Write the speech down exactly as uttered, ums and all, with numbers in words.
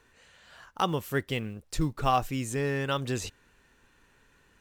I'm a freaking two coffees in. I'm just